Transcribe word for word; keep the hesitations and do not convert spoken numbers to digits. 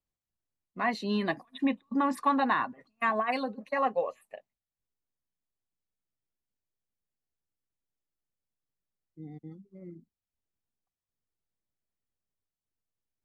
Imagina, conte-me tudo, não esconda nada. Quem é a Laila do que ela gosta? Hum.